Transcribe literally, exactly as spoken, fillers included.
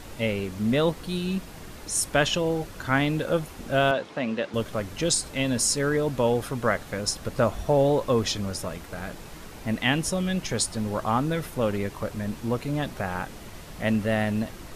a milky, special kind of uh, thing that looked like just in a cereal bowl for breakfast, but the whole ocean was like that. And Anselm and Tristan were on their floaty equipment looking at that, and then